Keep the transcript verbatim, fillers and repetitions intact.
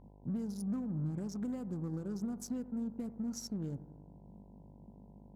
бездумно разглядывала разноцветные пятна света.